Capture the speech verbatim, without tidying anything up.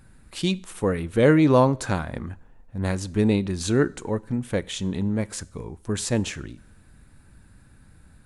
keep for a very long time, and has been a dessert or confection in Mexico for centuries.